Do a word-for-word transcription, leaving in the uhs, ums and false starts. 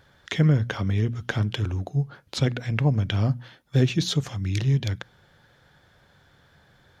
Camel Camel bekannte Logo zeigt ein Dromedar, welches zur Familie der